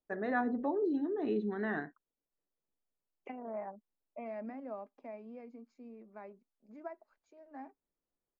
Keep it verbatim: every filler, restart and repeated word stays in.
É melhor de bondinho mesmo, né? É, é melhor, porque aí a gente vai, a gente vai curtir, né?